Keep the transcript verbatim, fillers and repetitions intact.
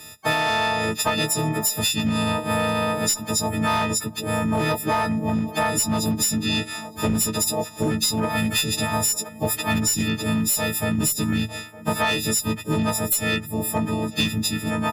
Äh, Tradition gibt es verschiedene, äh, es gibt das Original, es gibt äh, Neuauflagen und da ist immer so ein bisschen die Prämisse, dass du auch irgend so eine Geschichte hast, oft angesiedelt im Sci-Fi-Mystery-Bereich. Es wird irgendwas erzählt, wovon du definitiv in der